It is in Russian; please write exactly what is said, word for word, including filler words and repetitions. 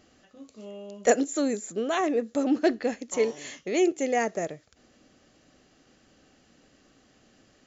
Танцуй с нами, помогатель вентилятор.